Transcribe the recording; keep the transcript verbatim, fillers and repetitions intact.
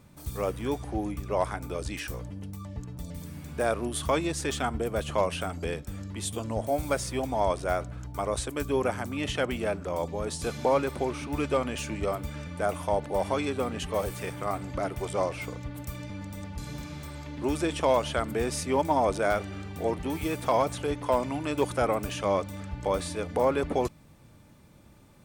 رادیو کوی راه اندازی شد. در روزهای سه‌شنبه و چهارشنبه بیست و نهم و سیوم آذر مراسم دور همی شب یلدا با استقبال پرشور دانشجویان در خوابگاه‌های دانشگاه تهران برگزار شد. روز چهارشنبه سیوم آذر اردوی تئاتر کانون دختران شاد با استقبال پر